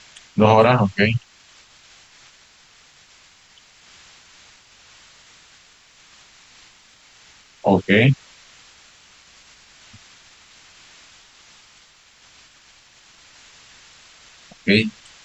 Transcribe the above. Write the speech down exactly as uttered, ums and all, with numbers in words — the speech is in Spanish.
Dos horas, ok. Ok. Ok.